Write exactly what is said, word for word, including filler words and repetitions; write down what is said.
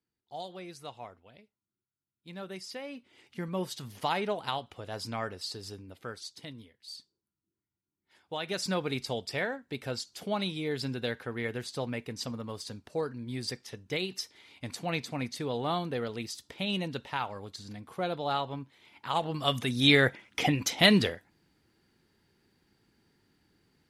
always the hard way. You know, they say your most vital output as an artist is in the first ten years. Well, I guess nobody told Terror, because twenty years into their career, they're still making some of the most important music to date. In twenty twenty-two alone, they released Pain into Power, which is an incredible album, album of the year contender.